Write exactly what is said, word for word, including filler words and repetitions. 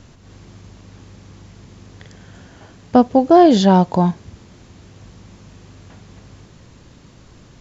попугай жако